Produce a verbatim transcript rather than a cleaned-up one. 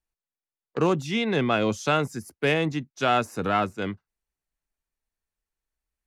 Rodziny mają szansę spędzić czas razem.